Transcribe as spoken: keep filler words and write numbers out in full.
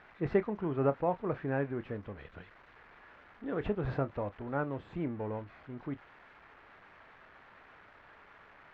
e si è conclusa da poco la finale di duecento metri. millenovecentosessantotto, un anno simbolo in cui